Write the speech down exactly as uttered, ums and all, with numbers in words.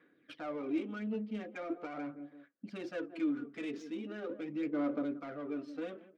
Estava ali, mas não tinha aquela tara. Não sei se é porque eu cresci, né? Eu perdi aquela tara de estar jogando sempre.